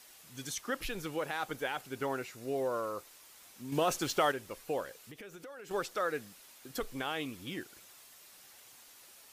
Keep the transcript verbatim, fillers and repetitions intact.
the descriptions of what happens after the Dornish War must have started before it, because the Dornish War started, it took nine years.